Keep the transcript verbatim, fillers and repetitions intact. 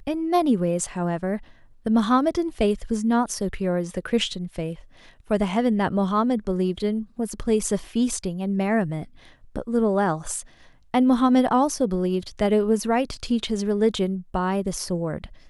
In many ways, however, the Mohammedan faith was not so pure as the Christian faith, for the heaven that Muhammad believed in was a place of feasting and merriment, but little else, and Muhammad also believed that it was right to teach his religion by the sword.